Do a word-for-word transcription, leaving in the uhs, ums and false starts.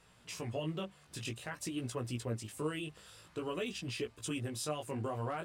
from Honda to Ducati in twenty twenty-three. The relationship between himself and brother